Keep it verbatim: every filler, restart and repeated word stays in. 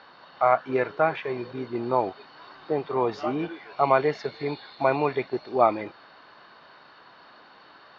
a ierta și a iubi din nou. Pentru o zi am ales să fim mai mult decât oameni.